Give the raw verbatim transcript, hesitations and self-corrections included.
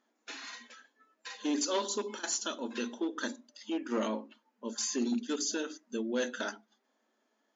He is also pastor of the co-cathedral of Saint Joseph the Worker.